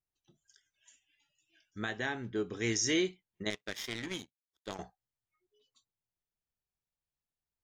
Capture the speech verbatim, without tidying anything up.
Madame de Brézé n'est pas chez lui, pourtant.